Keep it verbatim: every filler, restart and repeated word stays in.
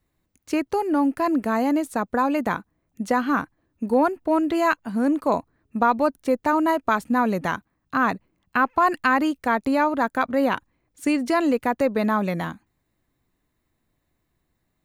ᱪᱮᱛᱚᱱ ᱱᱚᱝᱠᱟᱱ ᱜᱟᱭᱟᱱᱮ ᱥᱟᱯᱲᱟᱣ ᱞᱮᱫᱟ ᱡᱟᱦᱟᱸ ᱜᱚᱱᱯᱚᱱ ᱨᱮᱭᱟᱜ ᱦᱟᱹᱱ ᱠᱚ ᱵᱟᱵᱚᱛ ᱪᱮᱛᱟᱣᱱᱟᱭ ᱯᱟᱥᱱᱟᱣ ᱞᱮᱫᱟ ᱟᱨ ᱟᱯᱟᱱ ᱟᱹᱨᱤ ᱠᱟᱴᱭᱟᱣ ᱨᱟᱠᱟᱵ ᱨᱮᱭᱟᱜ ᱥᱤᱨᱡᱚᱱ ᱞᱮᱠᱟᱛᱮ ᱵᱮᱱᱟᱣ ᱞᱮᱱᱟ ᱾